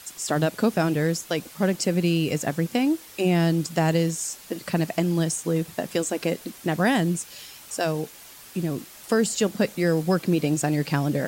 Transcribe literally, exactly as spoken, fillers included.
startup co-founders, like productivity is everything. And that is the kind of endless loop that feels like it never ends. So, you know, first you'll put your work meetings on your calendar.